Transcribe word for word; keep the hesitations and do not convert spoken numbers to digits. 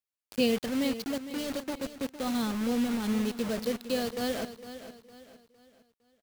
theatre में अच्छी लगती है, देखो कुछ कुछ तो हाँ वो मैं मानूंगी कि बजट के अगर